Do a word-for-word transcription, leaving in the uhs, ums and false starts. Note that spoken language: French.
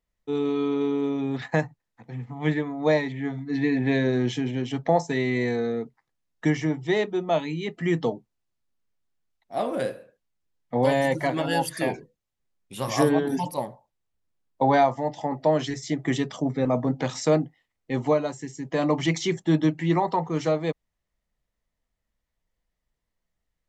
Heu, oui, je ouais, je je je je je pense et heu, que je vais me marier plus tôt. Ah ouais? Ouais, T'envisages le carrément, mariage frère. tôt, genre avant Je trente ans? Ouais, avant trente ans, j'estime que j'ai trouvé la bonne personne et voilà, c'est c'était un objectif de depuis longtemps que j'avais.